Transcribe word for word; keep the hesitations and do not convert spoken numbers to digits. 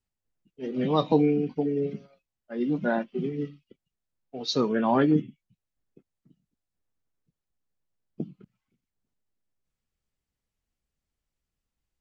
Để nếu mà không không ấy được là cũng khổ sở với nó ấy chứ.